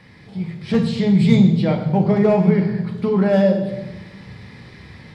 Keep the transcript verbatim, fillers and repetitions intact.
takich przedsięwzięciach pokojowych, które